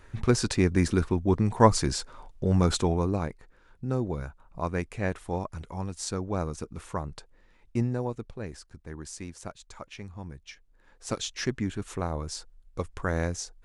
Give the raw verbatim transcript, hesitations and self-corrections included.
simplicity of these little wooden crosses, almost all alike. Nowhere are they cared for and honoured so well as at the front. In no other place could they receive such touching homage, such tribute of flowers, of prayers,